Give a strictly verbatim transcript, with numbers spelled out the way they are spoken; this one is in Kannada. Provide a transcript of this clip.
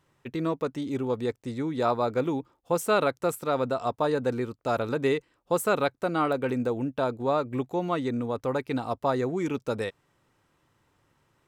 ರೆಟಿನೋಪತಿ ಇರುವ ವ್ಯಕ್ತಿಯು ಯಾವಾಗಲೂ ಹೊಸ ರಕ್ತಸ್ರಾವದ ಅಪಾಯದಲ್ಲಿರುತ್ತಾರಲ್ಲದೆ, ಹೊಸ ರಕ್ತನಾಳಗಳಿಂದ ಉಂಟಾಗುವ ಗ್ಲುಕೋಮಾ ಎನ್ನುವ ತೊಡಕಿನ ಅಪಾಯವೂ ಇರುತ್ತದೆ.